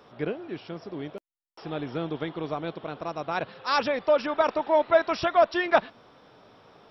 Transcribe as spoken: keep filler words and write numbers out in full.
Grande chance do Inter. Sinalizando, vem cruzamento para a entrada da área. Ajeitou Gilberto com o peito, chegou Tinga.